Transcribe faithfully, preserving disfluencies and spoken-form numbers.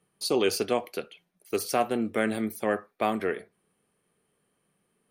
The proposal is adopted: the southern Burnhamthorpe boundary.